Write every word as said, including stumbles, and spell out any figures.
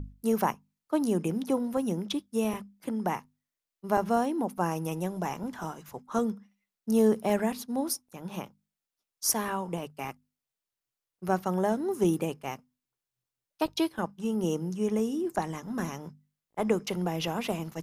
Như vậy, có nhiều điểm chung với những triết gia khinh bạc và với một vài nhà nhân bản thời Phục Hưng như Erasmus chẳng hạn, sao Descartes và phần lớn vì Descartes. Các triết học duy nghiệm, duy lý và lãng mạn đã được trình bày rõ ràng và